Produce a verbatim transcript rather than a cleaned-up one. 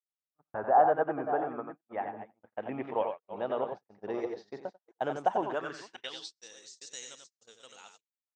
فده أنا ده بالنسبة لي م يعني مخلّيني في رعب إن أنا أروح إسكندرية في الشتا، أنا مستحوذ جنب أنا الشتا اتجوّزت الشتا هنا في القاهرة بالعافية.